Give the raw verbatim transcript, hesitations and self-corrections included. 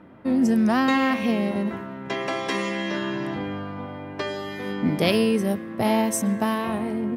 In my head, days are passing by.